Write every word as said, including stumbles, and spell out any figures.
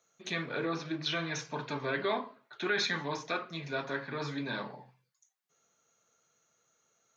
Czynnikiem rozwydrzenia sportowego, które się w ostatnich latach rozwinęło